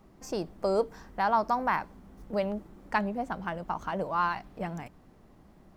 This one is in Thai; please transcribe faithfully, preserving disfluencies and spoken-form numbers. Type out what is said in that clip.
ฉีดปุ๊บแล้วเราต้องแบบเว้นการมีเพศสัมพันธ์หรือเปล่าคะหรือว่ายังไง